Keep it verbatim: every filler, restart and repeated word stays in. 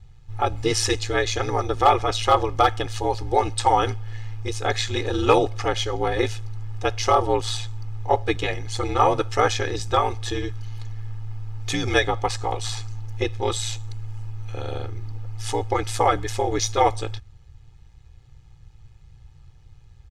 At this situation, when the valve has traveled back and forth one time, it's actually a low pressure wave that travels up again. So now the pressure is down to two megapascals. It was uh, four point five before we started.